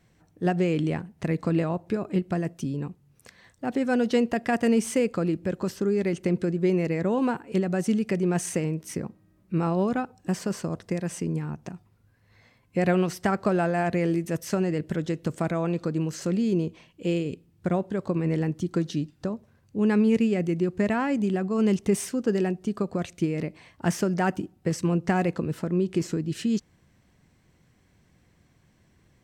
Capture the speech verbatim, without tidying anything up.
la Veglia, tra il Colle Oppio e il Palatino. L'avevano già intaccata nei secoli per costruire il Tempio di Venere a Roma e la Basilica di Massenzio, ma ora la sua sorte era segnata. Era un ostacolo alla realizzazione del progetto faraonico di Mussolini e, proprio come nell'antico Egitto, una miriade di operai dilagò nel tessuto dell'antico quartiere, assoldati per smontare come formiche i suoi edifici,